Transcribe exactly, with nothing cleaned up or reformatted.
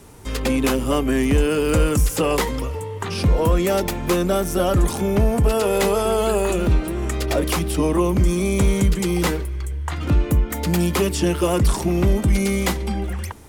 این همه سخت شاید به نظر خوبه، هر کی تو رو میبینه میگه چقدر خوبی.